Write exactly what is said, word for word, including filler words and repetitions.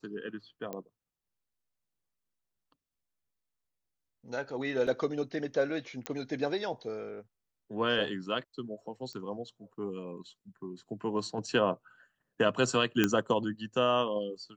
elle est, elle est super là-bas. D'accord, oui, la, la communauté métalleux est une communauté bienveillante. euh. Ouais, exactement. Franchement, c'est vraiment ce qu'on peut, euh, ce qu'on peut, ce qu'on peut ressentir. Et après, c'est vrai que les accords de guitare, euh, ce